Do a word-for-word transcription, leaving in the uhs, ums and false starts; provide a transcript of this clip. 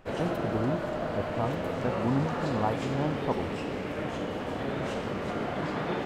Thanks to believe that tongue that women can lighten and trouble.